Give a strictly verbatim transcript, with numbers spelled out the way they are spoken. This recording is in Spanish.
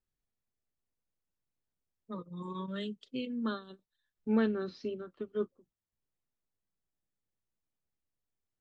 Ay, qué mal. Bueno, sí, no te preocupes.